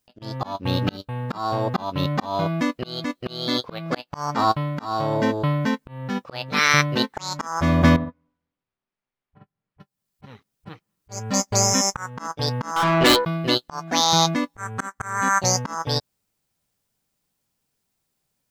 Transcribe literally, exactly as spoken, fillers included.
Me, oh, me, me, oh, oh, me, oh, me, me, quick, quick, oh, oh, quick, nah, me, oh. Me, me, me, oh, me, me, oh, quick, oh, oh, me, oh, me.